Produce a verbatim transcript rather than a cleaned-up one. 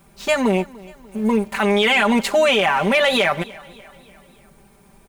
เชี่ยมึงมึงทำงี้ได้เหรอมึงช่วยอ่ะไม่ละเอียด